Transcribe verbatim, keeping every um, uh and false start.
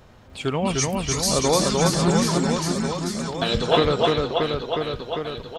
Tu es loin, tu es loin, tu es loin. À droite, à droite, à droite, à droite, à droite. À droite, à droite, à droite, à droite, à droite.